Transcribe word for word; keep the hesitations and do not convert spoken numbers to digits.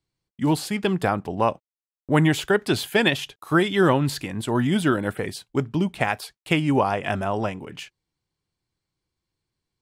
You will see them down below. When your script is finished, create your own skins or user interface with Blue Cat's K U I M L language.